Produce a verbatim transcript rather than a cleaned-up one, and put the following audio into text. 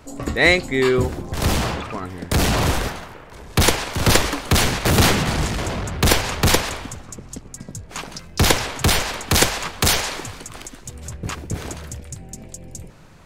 Thank you. What's going on here?